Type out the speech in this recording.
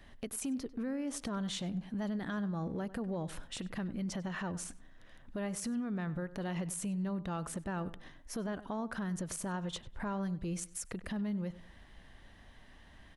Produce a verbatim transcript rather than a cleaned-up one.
It seemed very astonishing that an animal like a wolf should come into the house, but I soon remembered that I had seen no dogs about, so that all kinds of savage, prowling beasts could come in with